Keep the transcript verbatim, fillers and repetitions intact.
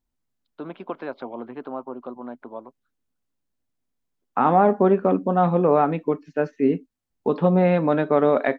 তুমি কি করতে চাচ্ছো বলো দেখি, তোমার পরিকল্পনা একটু বলো। আমার পরিকল্পনা হলো, আমি করতে চাচ্ছি প্রথমে, মনে করো